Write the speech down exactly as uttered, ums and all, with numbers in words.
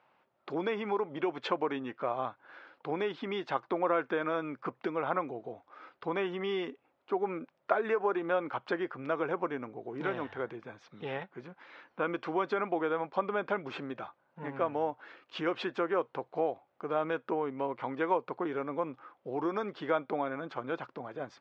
돈의 힘으로 밀어붙여 버리니까 돈의 힘이 작동을 할 때는 급등을 하는 거고 돈의 힘이 조금 딸려버리면 갑자기 급락을 해버리는 거고 이런 예. 형태가 되지 않습니까? 예. 그죠? 그다음에 두 번째는 보게 되면 펀더멘탈 무시입니다. 그러니까 음. 뭐 기업 실적이 어떻고 그다음에 또 뭐 경제가 어떻고 이러는 건 오르는 기간 동안에는 전혀 작동하지 않습니다.